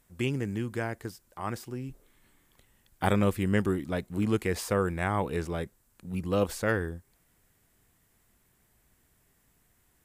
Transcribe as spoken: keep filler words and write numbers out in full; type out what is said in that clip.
being the new guy, because honestly, I don't know if you remember, like, we look at Sir now as, like, we love Sir.